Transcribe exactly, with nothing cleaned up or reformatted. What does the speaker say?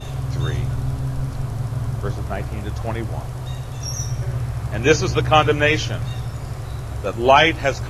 three, verses nineteen to twenty-one. And this is the condemnation, that light has